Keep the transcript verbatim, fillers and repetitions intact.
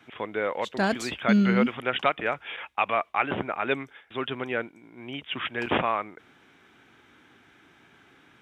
von der Ordnungswidrigkeitenbehörde von der Stadt, ja. Aber alles in allem sollte man ja nie zu schnell fahren.